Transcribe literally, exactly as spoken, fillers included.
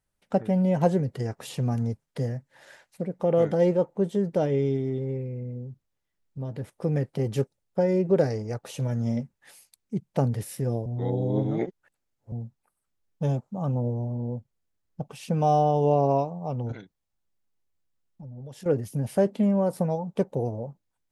きっかけに初めて屋久島に行って、それからうん。大学時代まで含めてじゅっかいぐらい屋久島に行ったんですよ。おー。え、あの、屋久島は、あの、うん。あの面白いですね。最近はその結構